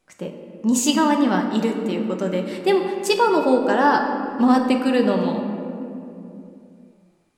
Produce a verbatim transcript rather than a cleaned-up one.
くて、西側にはいるっていうことで、でも千葉の方から回ってくるのも